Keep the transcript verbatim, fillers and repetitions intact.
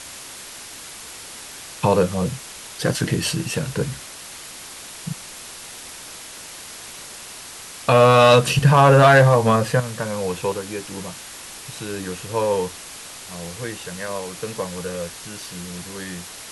好的，好的，下次可以试一下。对，呃，其他的爱好吗？像刚刚我说的阅读嘛，就是有时候啊，我会想要增广我的知识，我就会